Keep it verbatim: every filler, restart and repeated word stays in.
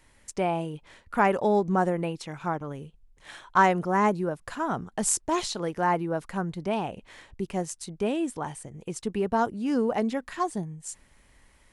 "Stay," cried Old Mother Nature heartily. "I am glad you have come, especially glad you have come today, because today's lesson is to be about you and your cousins."